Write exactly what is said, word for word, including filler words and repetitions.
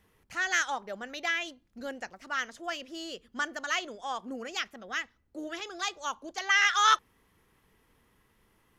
ถ้าลาออกเดี๋ยวมันไม่ได้เงินจากรัฐบาลมาช่วยพี่มันจะมาไล่หนูออกหนูน่ะอยากจะแบบว่ากูไม่ให้มึงไล่กูออกกูจะลาออก